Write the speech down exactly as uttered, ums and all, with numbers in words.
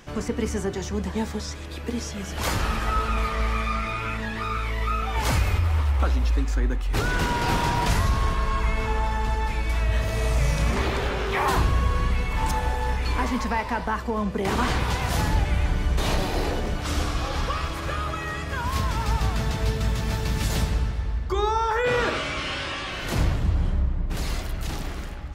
Você precisa de ajuda? É você que precisa. A gente tem que sair daqui. A gente vai acabar com a Umbrella.